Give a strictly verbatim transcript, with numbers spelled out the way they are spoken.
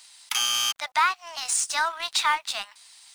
The baton is still recharging.